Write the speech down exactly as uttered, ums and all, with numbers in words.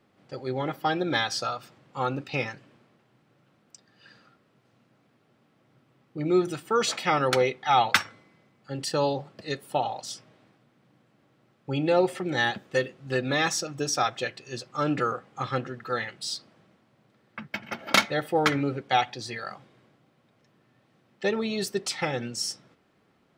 that we want to find the mass of on the pan. We move the first counterweight out until it falls. We know from that that the mass of this object is under one hundred grams. Therefore, we move it back to zero. Then we use the tens